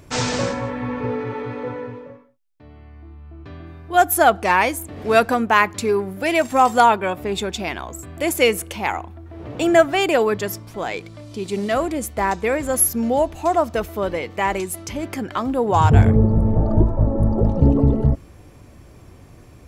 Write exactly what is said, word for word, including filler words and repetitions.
What's up, guys? Welcome back to Video Prof Vlogger official channels. This is Carol. In the video we just played, did you notice that there is a small part of the footage that is taken underwater?